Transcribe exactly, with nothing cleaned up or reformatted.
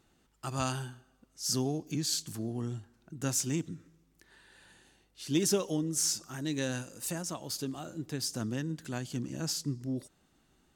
Aber so ist wohl das Leben. Ich lese uns einige Verse aus dem Alten Testament gleich im ersten Buch